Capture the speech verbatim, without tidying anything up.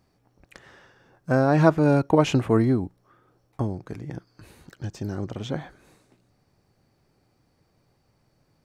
Uh, I have a question for you. Oh قال لي ناتي نعاود نرجع.